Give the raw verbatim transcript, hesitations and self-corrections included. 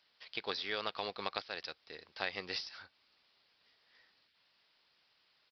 結構重要な科目任されちゃって大変でした